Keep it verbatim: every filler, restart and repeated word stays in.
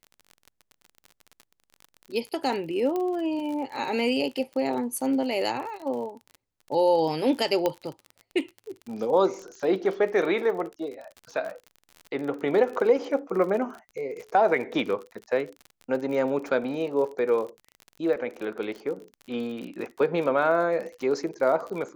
¿Y esto cambió eh, a medida que fue avanzando la edad o, o nunca te gustó? No, sabéis que fue terrible porque, o sea, en los primeros colegios por lo menos eh, estaba tranquilo, ¿cachai? No tenía muchos amigos, pero iba tranquilo al colegio. Y después mi mamá quedó sin trabajo y me,